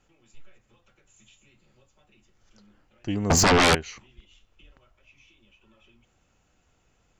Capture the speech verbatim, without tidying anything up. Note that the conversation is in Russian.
ты называешь